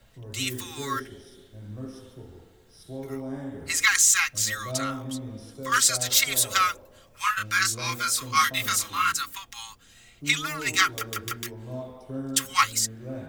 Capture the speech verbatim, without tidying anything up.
D Ford. These guys sacked zero times. Versus the Chiefs, who have one of the best offensive or defensive lines in football, he literally got p- p- p- twice.